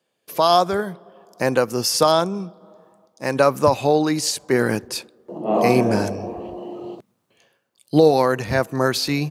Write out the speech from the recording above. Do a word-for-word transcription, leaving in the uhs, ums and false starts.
Father, and of the Son, and of the Holy Spirit. Amen. Lord, have mercy.